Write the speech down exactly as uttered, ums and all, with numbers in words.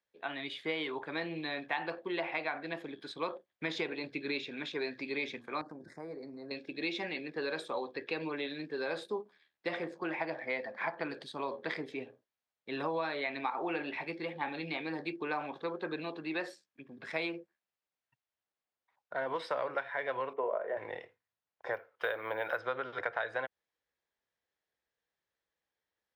أنا مش فايق، وكمان أنت عندك كل حاجة عندنا في الاتصالات ماشية بالintegration ماشية بالintegration فاللي هو أنت متخيّل إن الintegration اللي أنت درسته أو التكامل اللي أنت درسته داخل في كل حاجة في حياتك، حتى الاتصالات داخل فيها، اللي هو يعني معقولة الحاجات اللي إحنا عمّالين نعملها دي كلّها مرتبطة بالنقطة دي بس، أنت متخيّل؟ أنا بُص هاقول لك حاجة برضه يعني كانت من الأسباب اللي كانت عايزاني